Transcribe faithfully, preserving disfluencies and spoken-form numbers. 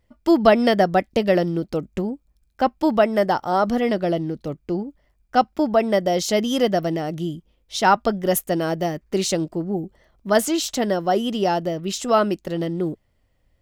ಕಪ್ಪು ಬಣ್ಣದ ಬಟ್ಟೆಗಳನ್ನು ತೊಟ್ಟು, ಕಪ್ಪು ಬಣ್ಣದ ಆಭರಣಗಳನ್ನು ತೊಟ್ಟು, ಕಪ್ಪು ಬಣ್ಣದ ಶರೀರದವನಾಗಿ ಶಾಪಗ್ರಸ್ತನಾದ ತ್ರಿಶಂಕುವು ವಸಿಷ್ಠನ ವೈರಿಯಾದ ವಿಶ್ವಾಮಿತ್ರನನ್ನು